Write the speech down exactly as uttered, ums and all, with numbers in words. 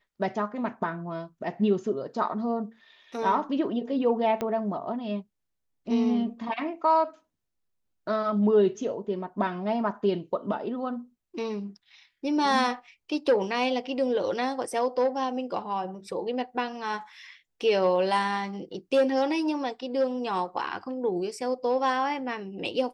và cho cái mặt bằng mà và nhiều sự lựa chọn hơn. Ừ. Đó, ví dụ như cái yoga tôi đang mở nè, Ừ. ừm, tháng có ờ, mười triệu tiền mặt bằng ngay mặt tiền quận bảy luôn. Ừ. Nhưng Ừ. mà cái chỗ này là cái đường lớn á, có xe ô tô và mình có hỏi một số cái mặt bằng à, kiểu là ít tiền hơn ấy, nhưng mà cái đường nhỏ quá không đủ cho xe ô tô vào ấy, mà mấy cái học